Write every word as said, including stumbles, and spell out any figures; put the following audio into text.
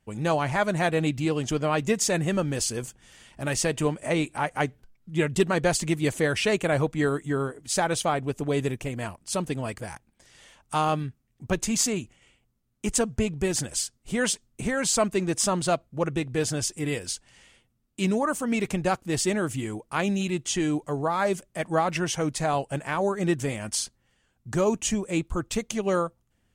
No, I haven't had any dealings with him. I did send him a missive, and I said to him, hey, I, I you know, did my best to give you a fair shake, and I hope you're you're satisfied with the way that it came out. Something like that. Um, but T C, it's a big business. Here's here's something that sums up what a big business it is. In order for me to conduct this interview, I needed to arrive at Rogers Hotel an hour in advance, go to a particular